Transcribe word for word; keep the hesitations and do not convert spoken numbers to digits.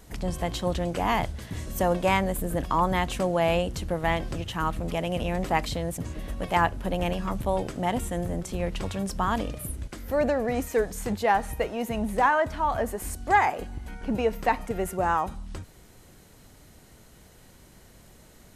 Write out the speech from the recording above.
that children get. So again, this is an all-natural way to prevent your child from getting an ear infections without putting any harmful medicines into your children's bodies. Further research suggests that using xylitol as a spray can be effective as well.